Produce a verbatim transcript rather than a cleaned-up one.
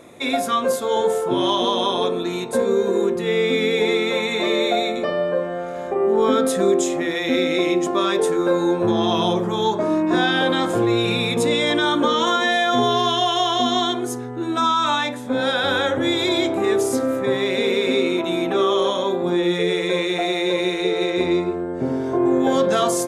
On so fondly today, were to change by tomorrow and fleet in my arms like fairy gifts fading away. Would thou